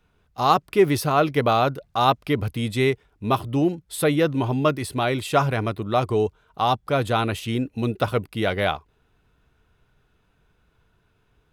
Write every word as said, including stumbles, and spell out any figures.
آپ کے وصال کے بعد آپ کے بھتیجے مخدوم سید محمد اسماعیل شاہ ؒ کو آپ کا جانشین منتخب کیا گیا۔